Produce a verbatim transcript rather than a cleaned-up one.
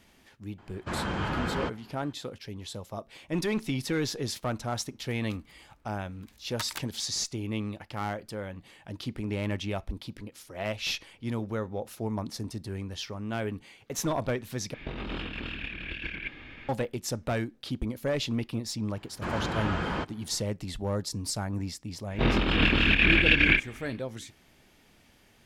read books. And you can sort of you can sort of train yourself up. And doing theatre is, is fantastic training. Um, just kind of sustaining a character and, and keeping the energy up and keeping it fresh. You know, we're what four months into doing this run now, and it's not about the physical of it. It's about keeping it fresh and making it seem like it's the first time that you've said these words and sang these these lines. You're going to be with your friend, obviously.